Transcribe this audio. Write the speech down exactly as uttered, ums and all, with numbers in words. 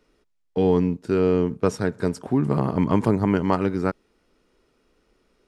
Und äh, was halt ganz cool war, am Anfang haben mir immer alle gesagt,